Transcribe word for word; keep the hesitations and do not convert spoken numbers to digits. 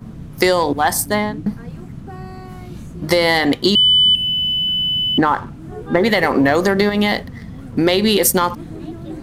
feel less than, then even not, maybe they don't know they're doing it. Maybe it's not